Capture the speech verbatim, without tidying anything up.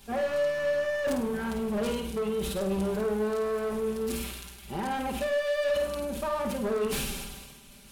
and lately sailed alone, and I came far to wait